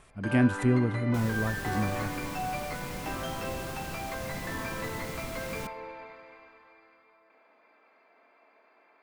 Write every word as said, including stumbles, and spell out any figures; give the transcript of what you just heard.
I began to feel that my life was not happy.